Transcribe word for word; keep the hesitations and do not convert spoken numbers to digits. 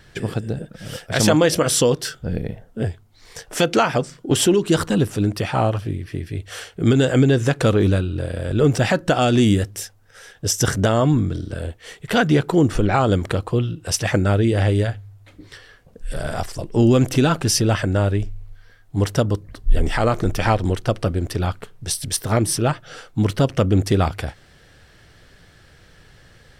مخدة عشان ما يسمع الصوت. ايه. ايه. فتلاحظ والسلوك يختلف في الانتحار في في في من من الذكر الى الانثى، حتى آلية استخدام يكاد يكون في العالم ككل الأسلحة النارية هي أفضل، وامتلاك السلاح الناري مرتبط، يعني حالات الانتحار مرتبطة بامتلاك باستخدام السلاح مرتبطة بامتلاكه.